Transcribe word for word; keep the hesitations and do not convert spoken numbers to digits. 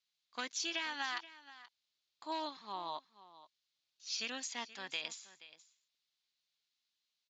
こちらは広報城里です。